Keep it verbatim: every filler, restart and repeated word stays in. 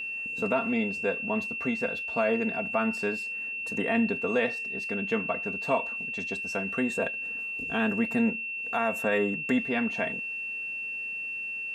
So that means that once the preset is played and it advances to the end of the list, it's going to jump back to the top, which is just the same preset. And we can have a B P M change.